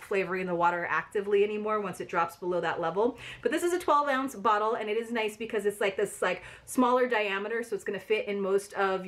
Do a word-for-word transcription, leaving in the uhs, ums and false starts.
flavoring the water actively anymore once it drops below that level. But this is a twelve ounce bottle, and it is nice because it's like this like smaller diameter, so it's going to fit in most of